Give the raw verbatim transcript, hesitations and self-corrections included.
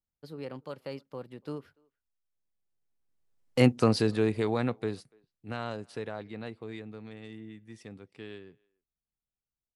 lo subieron por Facebook, por YouTube. Entonces yo dije, bueno, pues nada, será alguien ahí jodiéndome y diciendo que,